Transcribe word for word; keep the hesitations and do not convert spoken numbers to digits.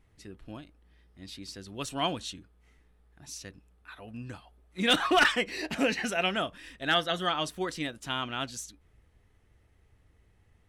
to the point, and she says, "What's wrong with you?" And I said, "I don't know." You know, like I was just I don't know. And I was I was around I was fourteen at the time, and I was just